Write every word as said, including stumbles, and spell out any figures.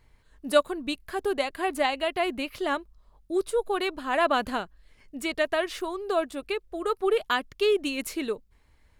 যখন বিখ্যাত দেখার জায়গাটায় দেখলাম উঁচু করে ভাড়া বাঁধা, যেটা তার সৌন্দর্যকে পুরোপুরি আটকেই দিয়েছিল!